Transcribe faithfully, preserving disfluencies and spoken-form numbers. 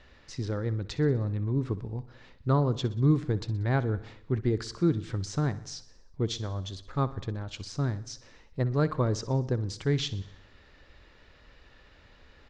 These are immaterial and immovable. Knowledge of movement and matter would be excluded from science, which knowledge is proper to natural science, and likewise all demonstration.